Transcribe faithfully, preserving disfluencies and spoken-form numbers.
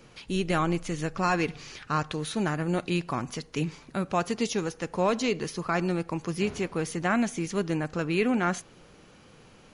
i deonice za klavir, a tu su naravno i koncerti. Podsjetit ću vas takođe i da su Haydnove kompozicije koje se danas izvode na klaviru nastale